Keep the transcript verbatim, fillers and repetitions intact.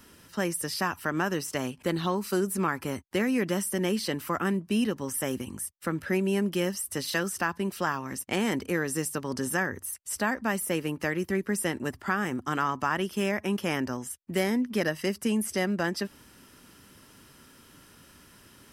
place to shop for Mother's Day than Whole Foods Market. They're your destination for unbeatable savings, from premium gifts to show-stopping flowers and irresistible desserts. Start by saving thirty-three percent with Prime on all body care and candles. Then get a fifteen-stem bunch of